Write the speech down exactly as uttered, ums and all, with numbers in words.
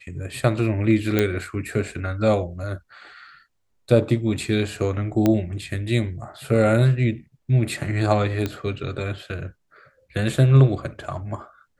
题的。像这种励志类的书，确实能在我们在低谷期的时候能鼓舞我们前进吧。虽然遇目前遇到了一些挫折，但是人生路很长嘛。